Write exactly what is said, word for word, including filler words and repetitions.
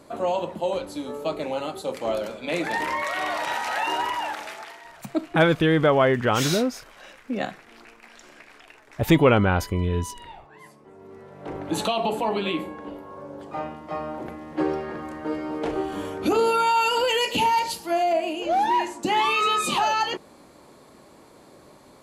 For all the poets who fucking went up so far, they're amazing. I have a theory about why you're drawn to those. Yeah. I think what I'm asking is... It's called Before We Leave. Who wrote a catchphrase? These days it's hard to...